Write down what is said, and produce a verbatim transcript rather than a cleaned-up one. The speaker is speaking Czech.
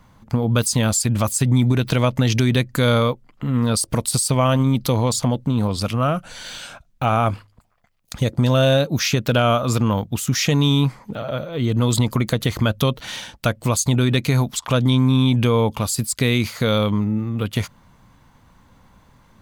no obecně asi dvacet dní bude trvat, než dojde k zprocesování toho samotného zrna. A jakmile už je teda zrno usušený, jednou z několika těch metod, tak vlastně dojde k jeho uskladnění do klasických, do těch